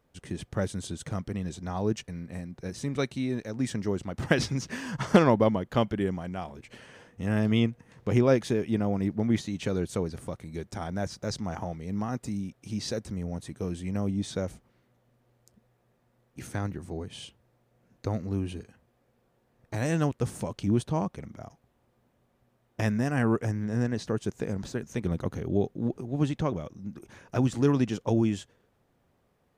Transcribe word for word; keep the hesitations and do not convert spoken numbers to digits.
his presence, his company, and his knowledge, and, and it seems like he at least enjoys my presence. I don't know about my company and my knowledge. You know what I mean? But he likes it, you know, when he when we see each other, it's always a fucking good time. That's that's my homie. And Monty, he said to me once, he goes, you know, Yusef, you found your voice. Don't lose it. And I didn't know what the fuck he was talking about. And then I and then it starts to think. I'm thinking like, okay, well, what was he talking about? I was literally just always